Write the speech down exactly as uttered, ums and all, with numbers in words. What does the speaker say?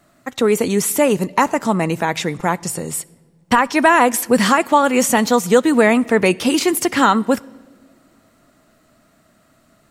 Factories that use safe and ethical manufacturing practices. Pack your bags with high-quality essentials you'll be wearing for vacations to come with